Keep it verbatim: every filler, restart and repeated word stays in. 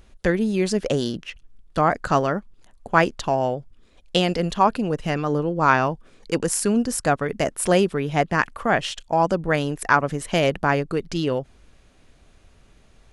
thirty years of age, dark color, quite tall, and in talking with him a little while, it was soon discovered that slavery had not crushed all the brains out of his head by a good deal.